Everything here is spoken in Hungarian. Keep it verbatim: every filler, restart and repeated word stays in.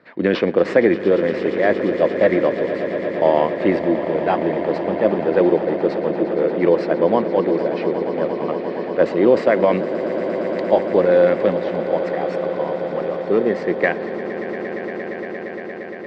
Ugyanis amikor a szegedi törvényszék elküldte a periratot a Facebook Dublini központjában, itt az európai központuk Írországban van, adózási okok miatt vannak persze Írországban, akkor folyamatosan packáztak a magyar törvényszékkel.